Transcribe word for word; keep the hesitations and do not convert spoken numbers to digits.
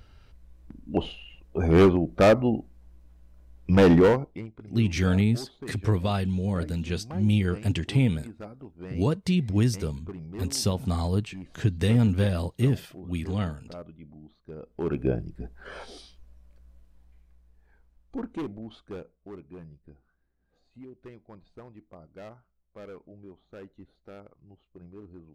Lead journeys could provide more than just mere entertainment. What deep wisdom and self-knowledge could they unveil if we learned? Por que busca orgânica? Se eu tenho condição de pagar para o meu site estar nos primeiros resultados.